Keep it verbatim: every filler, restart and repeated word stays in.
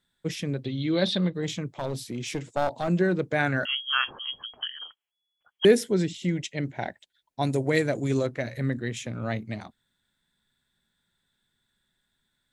notion that the U S immigration policy should fall under the banner. This was a huge impact on the way that we look at immigration right now.